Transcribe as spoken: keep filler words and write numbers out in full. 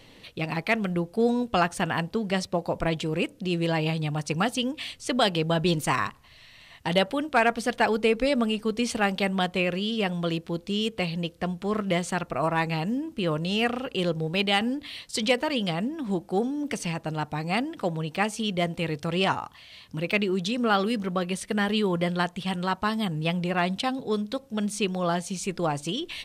yang akan mendukung pelaksanaan tugas pokok prajurit di wilayahnya masing-masing sebagai Babinsa. Adapun para peserta U T P mengikuti serangkaian materi yang meliputi teknik tempur dasar perorangan, pionir, ilmu medan, senjata ringan, hukum, kesehatan lapangan, komunikasi, dan teritorial. Mereka diuji melalui berbagai skenario dan latihan lapangan yang dirancang untuk mensimulasi situasi